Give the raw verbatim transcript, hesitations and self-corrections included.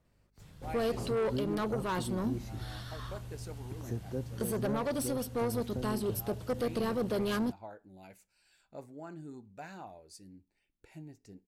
което е много важно. За да могат да се възползват от тази отстъпка, те трябва да нямат